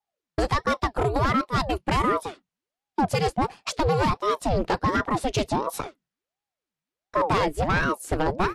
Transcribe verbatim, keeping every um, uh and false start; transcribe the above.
Никакой это круговорот воды в природе. Интересно, что вы ответили только на вопрос учительницы? Куда девается вода?